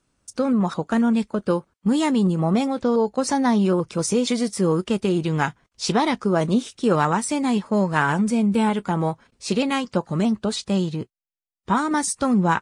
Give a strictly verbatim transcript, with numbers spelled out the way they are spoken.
ストンも他の猫とむやみに揉め事を起こさないよう去勢手術を受けているが、しばらくはにひきを合わせない方が安全であるかもしれないとコメントしている。パーマストンは